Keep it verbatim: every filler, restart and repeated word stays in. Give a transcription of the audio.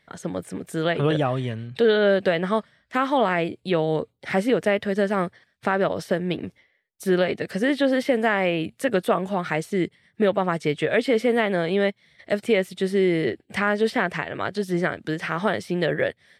什么什么之类的，很多谣言。对对对对，然后他后来有还是有在推特上发表声明之类的，可是就是现在这个状况还是没有办法解决，而且现在呢，因为 F T S 就是他就下台了嘛，就只想不是他换了新的人，